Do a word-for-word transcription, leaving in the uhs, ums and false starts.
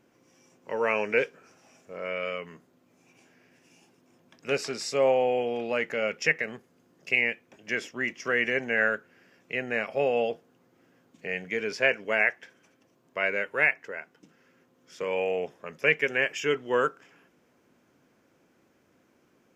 around it. Um, this is so like a chicken can't just reach right in there in that hole and get his head whacked by that rat trap. So I'm thinking that should work.